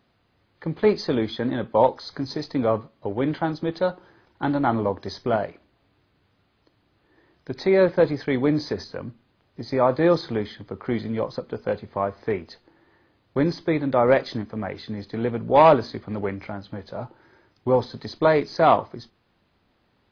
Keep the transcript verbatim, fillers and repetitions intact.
Complete solution in a box consisting of a wind transmitter and an analog display. The T O thirty-three wind system is the ideal solution for cruising yachts up to thirty-five feet. Wind speed and direction information is delivered wirelessly from the wind transmitter, whilst the display itself is